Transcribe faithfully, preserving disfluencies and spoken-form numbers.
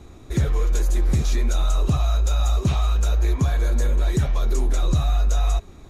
Я гордость и причина, Лада, Лада, ты моя верная подруга, Лада.